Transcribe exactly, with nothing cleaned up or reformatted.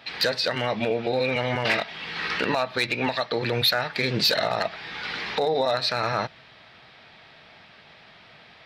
Just ang mga bumubuo ng mga, mga pwedeng makatulong sa akin sa O W A, sa